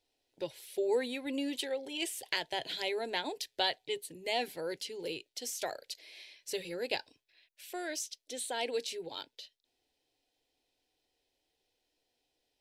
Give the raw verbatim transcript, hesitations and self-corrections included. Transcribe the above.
before you renewed your lease at that higher amount, but it's never too late to start. So here we go. First, decide what you want.